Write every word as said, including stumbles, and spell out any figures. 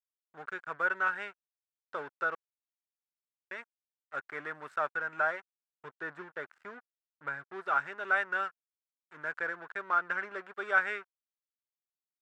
मूंखे ख़बर नाहे त उत्तर में अकेले मुसाफ़िरनि लाइ हुते जूं टैक्सियूं महफ़ूज़ आहिनि अलाए न। इन करे मूंखे मांधाणी लॻी पई आहे।